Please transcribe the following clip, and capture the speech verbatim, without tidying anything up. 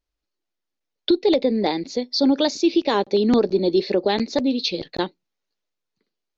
Tutte le tendenze sono classificate in ordine di frequenza di ricerca.